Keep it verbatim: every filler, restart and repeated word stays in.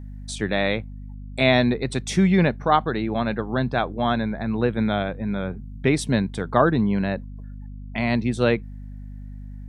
yesterday, and it's a two-unit property. You wanted to rent out one and, and live in the in the basement or garden unit, and he's like,